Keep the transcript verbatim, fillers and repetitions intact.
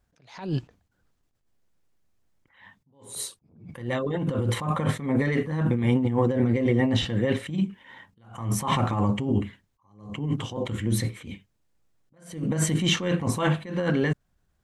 الحل. بص، لو انت بتفكر في مجال الذهب بما ان هو ده المجال اللي انا شغال فيه، لا انصحك على طول على طول تحط فلوسك فيه. بس بس في شوية نصايح كده لازم